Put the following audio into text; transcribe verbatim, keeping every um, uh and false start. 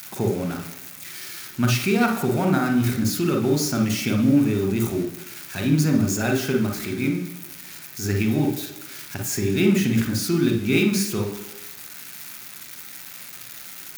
קורונה. משקיעי הקורונה נכנסו לבורסה משעמום והרוויחו. האם זה מזל של מתחילים? זהירות. הצעירים שנכנסו לגיימסטופ